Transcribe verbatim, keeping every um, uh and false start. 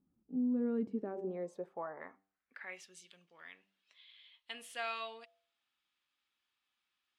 literally two thousand years before Christ was even born. And so